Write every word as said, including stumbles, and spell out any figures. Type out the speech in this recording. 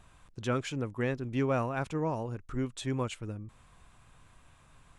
The junction of Grant and Buell, after all, had proved too much for them.